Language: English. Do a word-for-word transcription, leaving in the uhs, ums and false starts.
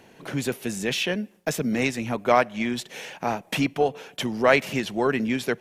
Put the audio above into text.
who's a physician. That's amazing how God used uh, people to write his word and use their